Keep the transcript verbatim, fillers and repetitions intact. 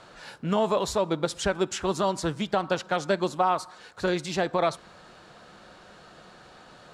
Nowe osoby bez przerwy przychodzące. Witam też każdego z was, kto jest dzisiaj po raz